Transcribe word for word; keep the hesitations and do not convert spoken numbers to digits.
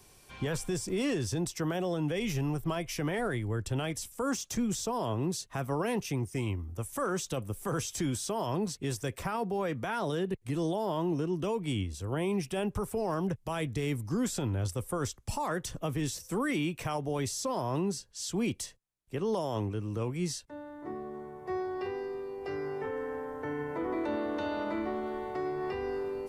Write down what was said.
Yes, this is Instrumental Invasion with Mike Shamari, where tonight's first two songs have a ranching theme. The first of the first two songs is the cowboy ballad, Get Along, Little Dogies, arranged and performed by Dave Grusin as the first part of his three cowboy songs, Sweet. Get along, little dogies.